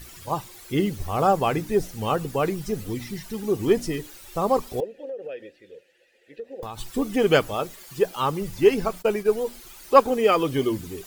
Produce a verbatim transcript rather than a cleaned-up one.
বাহ! এই ভাড়া বাড়িতে স্মার্ট বাড়ির যে বৈশিষ্ট্যগুলো রয়েছে তা আমার কল্পনার বাইরে ছিল। এটা খুব আশ্চর্যের ব্যাপার যে আমি যেই হাততালি দেব তখনই আলো জ্বলে উঠবে।